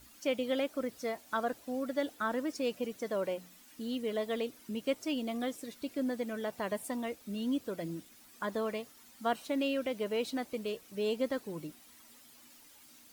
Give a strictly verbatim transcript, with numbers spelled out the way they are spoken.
ചെടികളെക്കുറിച്ച് അവർ കൂടുതൽ അറിവ് ശേഖരിച്ചതോടെ ഈ വിളകളിൽ മികച്ച ഇനങ്ങൾ സൃഷ്ടിക്കുന്നതിനുള്ള തടസ്സങ്ങൾ നീങ്ങിത്തുടങ്ങി. അതോടെ വർഷനെയുടെ ഗവേഷണത്തിന്റെ വേഗത കൂടി.